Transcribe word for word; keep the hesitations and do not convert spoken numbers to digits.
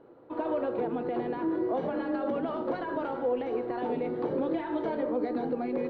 Kabono ke motenena o fana kabono para para bole itarawele mo ke amusa de foge na tumai ni